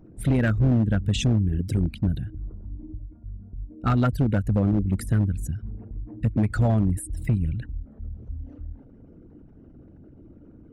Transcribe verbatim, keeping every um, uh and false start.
Flera hundra personer drunknade. Alla trodde att det var en olyckshändelse, ett mekaniskt fel.